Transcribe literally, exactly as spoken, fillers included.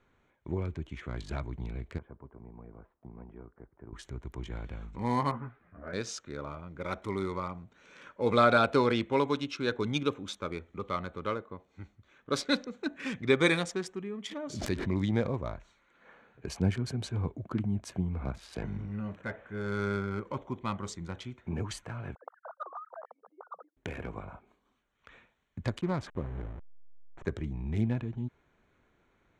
Volal totiž váš závodní lékař a potom je moje vlastní manželka, kterou jste o to požádám. Oh, je skvělá, gratuluju vám. Ovládá teorii polovodičů jako nikdo v ústavě. Dotáhne to daleko. Prostě, kde bere na své studium čas? Teď mluvíme o vás. Snažil jsem se ho uklidnit svým hlasem. No tak uh, odkud mám prosím začít? Neustále pérovala. Taky vás chválila. Jste prý nejnadanější.